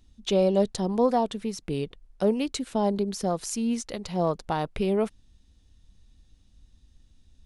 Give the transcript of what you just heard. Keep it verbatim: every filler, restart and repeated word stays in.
Jailer tumbled out of his bed, only to find himself seized and held by a pair of